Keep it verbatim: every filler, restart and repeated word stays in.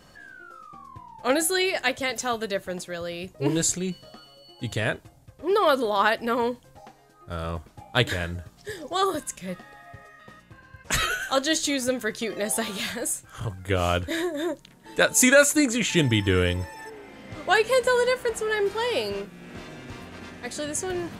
Honestly, I can't tell the difference, really. Honestly? You can't? Not a lot, no. Oh, I can. Well, it's good. I'll just choose them for cuteness, I guess. Oh, God. That, see, that's things you shouldn't be doing. Well, I can't tell the difference when I'm playing. Actually, this one...